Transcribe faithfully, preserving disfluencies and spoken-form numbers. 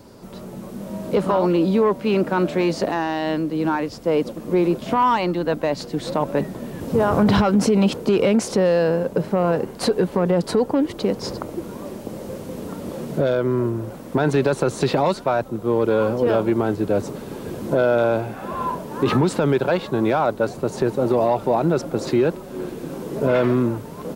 If only European countries and the United States would really try and do their best to stop it. Ja, und haben Sie nicht die Ängste vor, vor der Zukunft jetzt? Ähm, meinen Sie, dass das sich ausweiten würde, oder ja. Wie meinen Sie das? Äh, ich muss damit rechnen, ja, dass das jetzt also auch woanders passiert. Ähm,